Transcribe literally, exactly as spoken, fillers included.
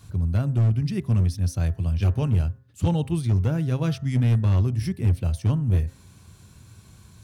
bakımından dördüncü ekonomisine sahip olan Japonya, son otuz yılda yavaş büyümeye bağlı düşük enflasyon ve